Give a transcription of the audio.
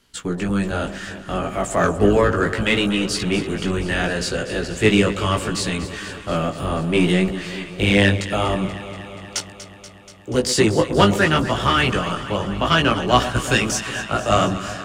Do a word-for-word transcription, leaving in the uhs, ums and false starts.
We're doing a, uh, if our board or a committee needs to meet, we're doing that as a, as a video conferencing uh, uh, meeting. And um, let's see, what, one thing I'm behind on, well, I'm behind on a lot of things. Uh, um,